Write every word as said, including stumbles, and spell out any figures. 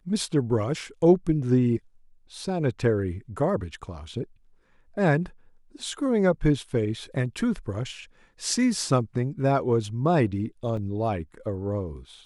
Mister Brush opened the sanitary garbage closet, and, screwing up his face and toothbrush, seized something that was mighty unlike a rose.